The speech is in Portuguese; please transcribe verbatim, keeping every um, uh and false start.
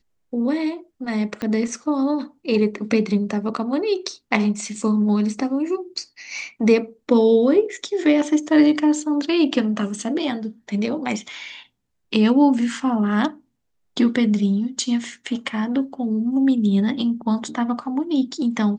Ué, na época da escola, ele, o Pedrinho tava com a Monique. A gente se formou, eles estavam juntos. Depois que veio essa história de Cassandra aí, que eu não tava sabendo, entendeu? Mas eu ouvi falar que o Pedrinho tinha ficado com uma menina enquanto estava com a Monique. Então,